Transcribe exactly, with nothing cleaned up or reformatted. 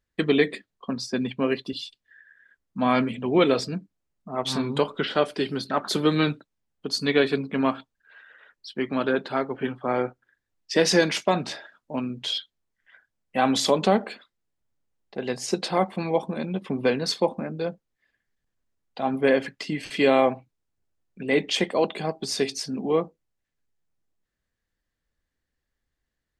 hibbelig, konntest ja nicht mal richtig mal mich in Ruhe lassen. Hab's dann Mhm. doch geschafft, dich ein bisschen abzuwimmeln, kurz ein Nickerchen gemacht. Deswegen war der Tag auf jeden Fall sehr, sehr entspannt. Und ja, am Sonntag, der letzte Tag vom Wochenende, vom Wellness-Wochenende, da haben wir effektiv ja Late Checkout gehabt bis sechzehn Uhr.